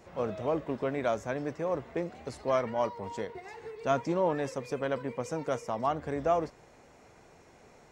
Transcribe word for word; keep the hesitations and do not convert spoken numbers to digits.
और धवल कुलकर्णी राजधानी में थे और पिंक स्क्वायर मॉल पहुंचे, जहां तीनों ने सबसे पहले अपनी पसंद का सामान खरीदा और